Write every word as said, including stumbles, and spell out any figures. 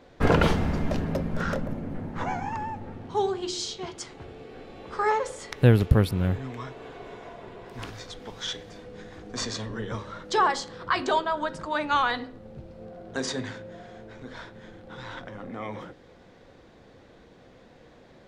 Holy shit. Chris? There's a person there. You know what? No, this is bullshit. This isn't real. Josh, I don't know what's going on. Listen, I don't know.